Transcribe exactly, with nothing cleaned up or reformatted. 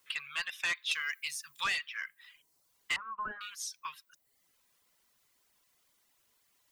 can manufacture is Voyager. Emblems of